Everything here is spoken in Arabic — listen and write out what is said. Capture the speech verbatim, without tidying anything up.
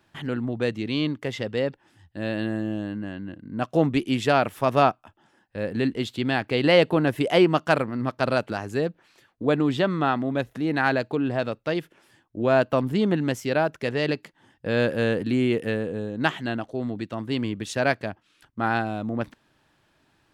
نحن المبادرين كشباب نقوم بإيجار فضاء للاجتماع كي لا يكون في أي مقر من مقرات الأحزاب، ونجمع ممثلين على كل هذا الطيف، وتنظيم المسيرات كذلك نحن نقوم بتنظيمه بالشراكة مع ممثلين